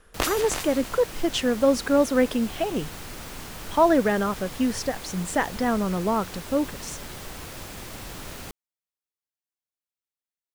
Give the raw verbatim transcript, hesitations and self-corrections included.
I must get a good picture of those girls raking hay. Holly ran off a few steps and sat down on a log to focus.